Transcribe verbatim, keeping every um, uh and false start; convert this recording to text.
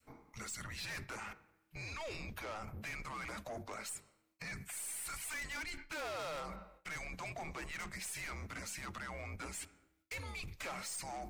La servilleta. Nunca dentro de las copas. Eh, señorita, preguntó un compañero que siempre hacía preguntas. En mi caso,